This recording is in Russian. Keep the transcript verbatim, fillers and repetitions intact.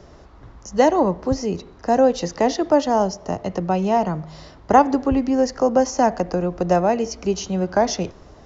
Здорово, пузырь. Короче, скажи, пожалуйста, это боярам, правду полюбилась колбаса, которую подавались с гречневой кашей